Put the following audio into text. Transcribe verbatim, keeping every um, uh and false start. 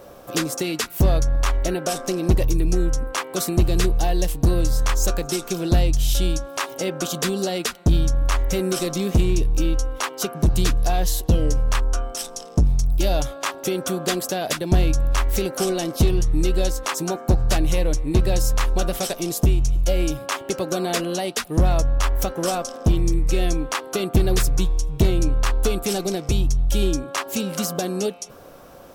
In the stage, fuck. And about thing a nigga in the mood. Cause a nigga knew I left goes. Suck a dick, give it like shit. Hey bitch, you do like it. Hey nigga, do you hear it? Check booty ass, er. Yeah, twenty-two gangsta at the mic. Feel cool and chill, niggas. Smoke coke and heroin, niggas. Motherfucker in street, ayy. People gonna like rap. Fuck rap in game. twenty-two now it's big gang. twenty-two now gonna be king. Feel this but not